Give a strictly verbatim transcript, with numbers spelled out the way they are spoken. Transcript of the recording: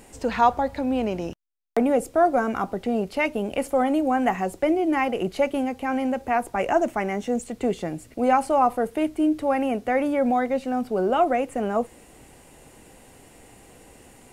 to help our community. Our newest program, Opportunity Checking, is for anyone that has been denied a checking account in the past by other financial institutions. We also offer fifteen, twenty, and thirty year mortgage loans with low rates and low